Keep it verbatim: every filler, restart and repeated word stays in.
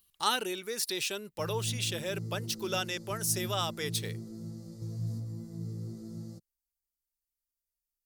આ railway station પડોશી શહેર પંચકુલાને પણ સેવા આપે છે.